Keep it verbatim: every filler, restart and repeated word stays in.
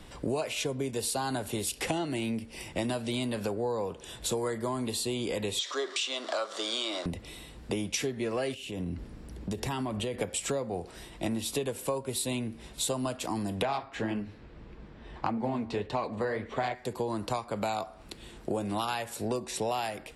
What shall be the sign of his coming and of the end of the world? So we're going to see a description of the end, the tribulation, the time of Jacob's trouble. And instead of focusing so much on the doctrine, I'm going to talk very practical and talk about when life looks like